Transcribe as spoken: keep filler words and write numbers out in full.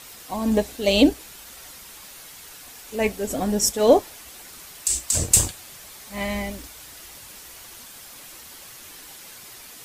on the flame like this on the stove, and